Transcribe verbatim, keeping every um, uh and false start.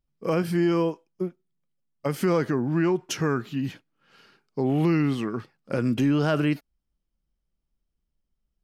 I feel, I feel like a real turkey, a loser. And do you have any